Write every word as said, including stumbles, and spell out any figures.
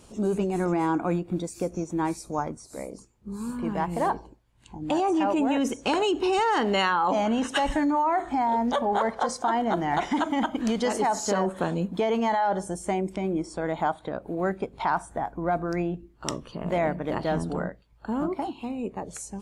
moving it around, or you can just get these nice wide sprays right. if you back it up. And, and you can use any pen now. Any Spectrum Noir pen will work just fine in there. You just that have is to, so funny. Getting it out is the same thing. You sort of have to work it past that rubbery okay, there, but it does handle. work. Okay. okay, that is so